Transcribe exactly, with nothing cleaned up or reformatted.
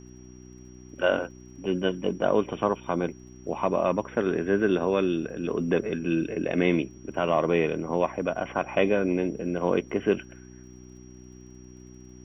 ده ده, ده, ده, ده اول تصرف هعمله. وهبقى بكسر الازاز اللي هو ال- اللي قدام ال- الامامي بتاع العربيه، لان هو هيبقى اسهل حاجه ان ان هو يتكسر